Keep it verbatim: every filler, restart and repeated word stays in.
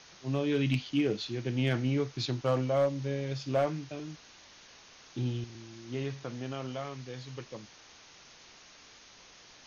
un odio dirigido. Si yo tenía amigos que siempre hablaban de Slamdance y, y ellos también hablaban de Supercamp.